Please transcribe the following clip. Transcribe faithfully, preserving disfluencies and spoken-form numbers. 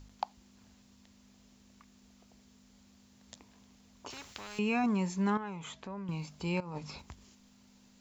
типа я не знаю что мне сделать